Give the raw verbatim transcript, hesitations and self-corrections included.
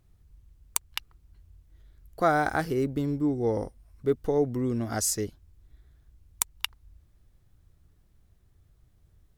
Kwaeɛ ahaebien bi wɔ bepɔw blue no ase.